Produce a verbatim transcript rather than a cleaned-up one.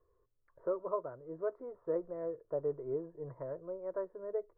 So, hold on. Is what she's saying there that it is inherently anti-Semitic?